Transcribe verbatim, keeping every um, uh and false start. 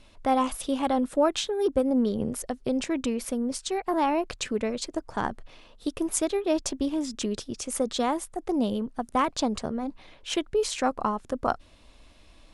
that as he had unfortunately been the means of introducing Mister Alaric Tudor to the club, he considered it to be his duty to suggest that the name of that gentleman should be struck off the book.